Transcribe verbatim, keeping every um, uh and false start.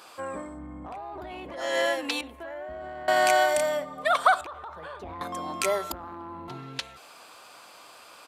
Ombré de mille feux. Regarde en devant.